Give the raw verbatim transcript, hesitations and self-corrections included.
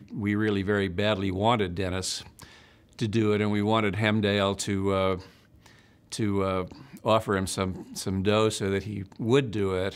We really very badly wanted Dennis to do it, and we wanted Hemdale to uh, to uh, offer him some some dough so that he would do it.